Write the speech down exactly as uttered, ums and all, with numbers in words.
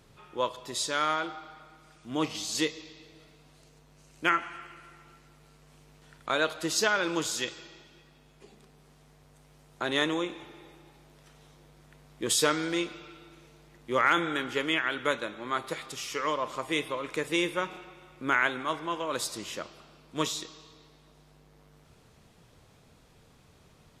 واغتسال مجزئ. نعم، الاغتسال المجزئ أن ينوي، يسمي، يعمم جميع البدن وما تحت الشعور الخفيفة والكثيفة مع المضمضة والاستنشاق، مجزئ.